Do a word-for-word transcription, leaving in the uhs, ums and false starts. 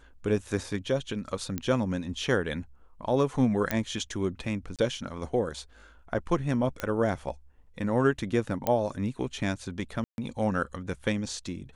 but at the suggestion of some gentlemen in Sheridan, all of whom were anxious to obtain possession of the horse, I put him up at a raffle, in order to give them all an equal chance of becoming the owner of the famous steed.